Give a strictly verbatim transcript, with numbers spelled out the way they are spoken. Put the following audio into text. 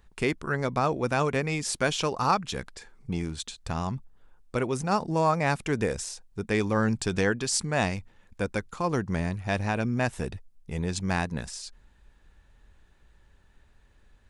capering about without any special object," mused Tom. But it was not long after this that they learned to their dismay that the colored man had had a method in his madness.